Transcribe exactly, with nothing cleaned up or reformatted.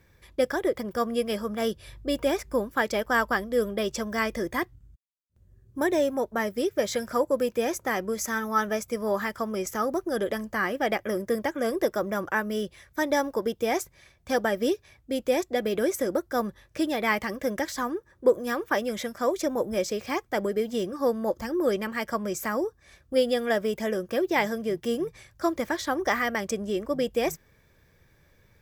Để có được thành công như ngày hôm nay, bê tê ét cũng phải trải qua quãng đường đầy chông gai thử thách. Mới đây, một bài viết về sân khấu của bê tê ét tại Busan One Festival hai không một sáu bất ngờ được đăng tải và đạt lượng tương tác lớn từ cộng đồng ARMY, fandom của bê tê ét. Theo bài viết, bê tê ét đã bị đối xử bất công khi nhà đài thẳng thừng cắt sóng, buộc nhóm phải nhường sân khấu cho một nghệ sĩ khác tại buổi biểu diễn hôm một tháng mười năm hai không một sáu. Nguyên nhân là vì thời lượng kéo dài hơn dự kiến, không thể phát sóng cả hai màn trình diễn của bê tê ét.